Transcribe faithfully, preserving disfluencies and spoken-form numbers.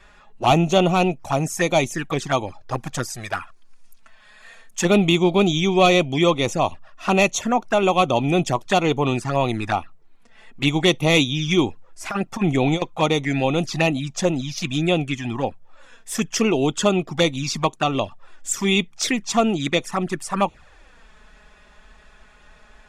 완전한 관세가 있을 것이라고 덧붙였습니다. 최근 미국은 이유와의 무역에서 한 해 천억 달러가 넘는 적자를 보는 상황입니다. 미국의 대이유 상품 용역 거래 규모는 지난 이천이십이 년 기준으로 수출 오천구백이십억 달러, 수입 칠천이백삼십삼억